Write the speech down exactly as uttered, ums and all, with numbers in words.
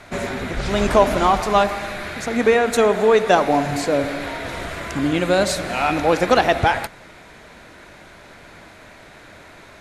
Get the blink off an afterlife. Looks like you'll be able to avoid that one. So, and the universe and the boys, they've got to head back.